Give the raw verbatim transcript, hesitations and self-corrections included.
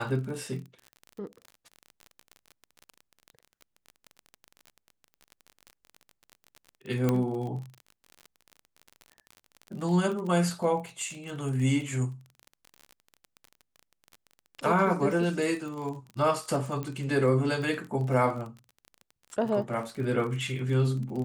nada para sempre. Hum. Eu eu não lembro mais qual que tinha no vídeo. Ah, Outros agora eu desses. lembrei do. Nossa, tu tá falando do Kinder Ovo. Eu lembrei que eu comprava. Eu Aham. comprava os Kinder Ovo, tinha, vinha os,